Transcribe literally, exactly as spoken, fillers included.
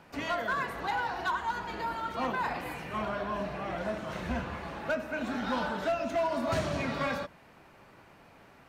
Well, first, wait, wait, we got another thing going on here oh. first. All right, well, all right, that's fine. Let's finish with the goal first. That goal was lightly impressed.